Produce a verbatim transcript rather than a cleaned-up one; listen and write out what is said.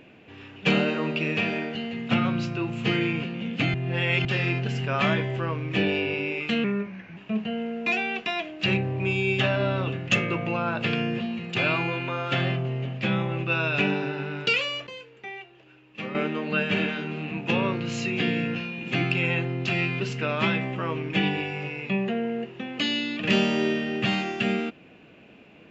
I don't care, I'm still free. Hey, take the sky from me. Take me out to the black. Tell them I'm coming back. Burn the land, boil the sea. You can't take the sky from me.